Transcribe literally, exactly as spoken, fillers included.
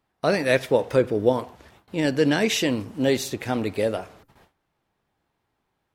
I think that's what people want. You know, the nation needs to come together.